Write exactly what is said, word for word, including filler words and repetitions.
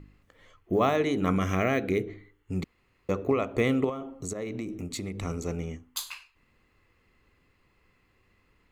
Wali na maharage ndio vyakula pendwa zaidi nchini Tanzania.